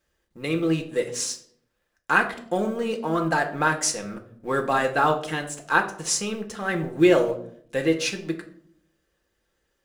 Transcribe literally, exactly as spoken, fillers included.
namely this: act only on that maxim whereby thou canst at the same time will that it should be